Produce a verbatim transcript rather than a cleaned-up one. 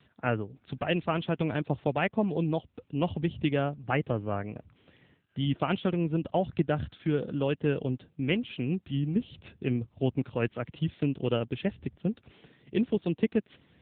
Also zu beiden Veranstaltungen einfach vorbeikommen und noch, noch wichtiger weitersagen. Die Veranstaltungen sind auch gedacht für Leute und Menschen, die nicht im Roten Kreuz aktiv sind oder beschäftigt sind. Infos und Tickets